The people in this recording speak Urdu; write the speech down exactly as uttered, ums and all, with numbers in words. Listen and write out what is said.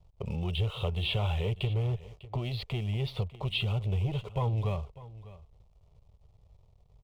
مجھے خدشہ ہے کہ میں کوئز کے لیے سب کچھ یاد نہیں رکھ پاؤں گا۔